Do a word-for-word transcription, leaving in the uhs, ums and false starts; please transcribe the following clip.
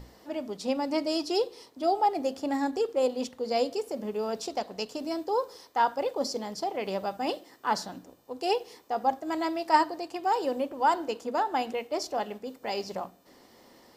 बुझे देजी जो मैंने देखी ना प्लेलिस्ट को जाइए से वीडियो अच्छी ताको देखी दिंतु तापर क्वेश्चन आंसर रेडी होगापी आसतु। ओके तो बर्तमान आम क्या देखा यूनिट वन देखा my greatest Olympic prize row